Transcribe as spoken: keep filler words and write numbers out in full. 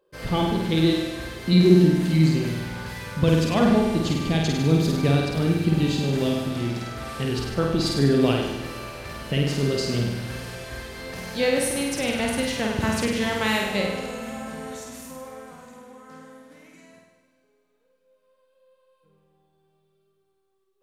complicated, even confusing. But it's our hope that you catch a glimpse of God's unconditional love for you and His purpose for your life. Thanks for listening. You're listening to a message from Pastor Jeremiah Vick.